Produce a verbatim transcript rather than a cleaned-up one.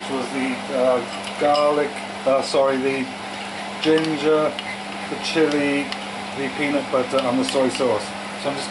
was the uh, garlic, uh, sorry, the ginger, the chili, the peanut butter and the soy sauce. So I'm just